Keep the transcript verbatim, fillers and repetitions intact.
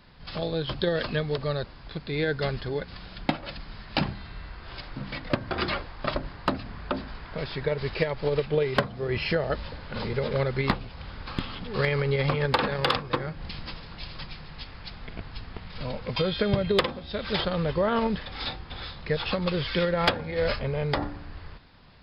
all this dirt, and then we're going to put the air gun to it. Plus you got to be careful of the blade, it's very sharp. You don't want to be ramming your hand down in there. Well, the first thing we're going to do is set this on the ground, get some of this dirt out of here, and then